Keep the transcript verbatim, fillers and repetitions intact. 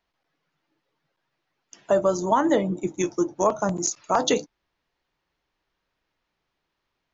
I was wondering if you would work on this project.